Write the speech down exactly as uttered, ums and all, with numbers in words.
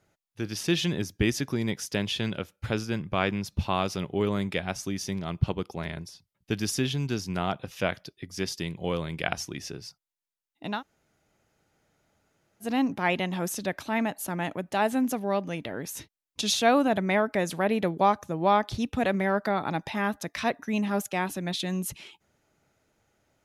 The decision is basically an extension of President Biden's pause on oil and gas leasing on public lands. The decision does not affect existing oil and gas leases. And not- President Biden hosted a climate summit with dozens of world leaders. To show that America is ready to walk the walk, he put America on a path to cut greenhouse gas emissions